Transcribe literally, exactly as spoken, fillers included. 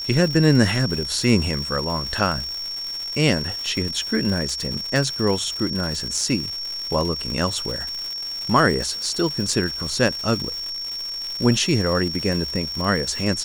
She had been in the habit of seeing him for a long time, and she had scrutinized him as girls scrutinize and see while looking elsewhere. Marius still considered Cosette ugly, when she had already begun to think Marius handsome.